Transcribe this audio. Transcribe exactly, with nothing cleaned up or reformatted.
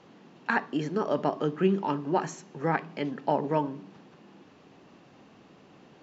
Art is not about agreeing on what's right and or wrong